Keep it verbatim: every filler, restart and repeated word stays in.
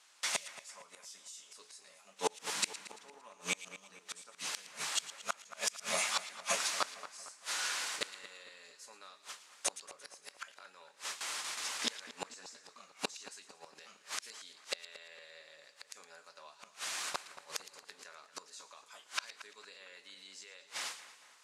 えー、触りやすいし、そうですね、本当モトローラのメインモデルとしてはぴったりな一機なんじゃないですかね。はい、はい、えー、そんなコントローラーですね。はい、あの嫌なに持ち出したりとかもしやすいと思うんで、うん、ぜひ、えー、興味ある方はお手に取ってみたらどうでしょうか。はい、はい、ということで、えー、ディーディージェー